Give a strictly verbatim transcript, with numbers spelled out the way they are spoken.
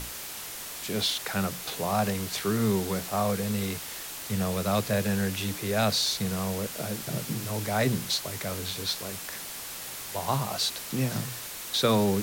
just kind of plodding through without any, you know, without that inner G P S, you know, I, I, no guidance. Like I was just like lost. Yeah. So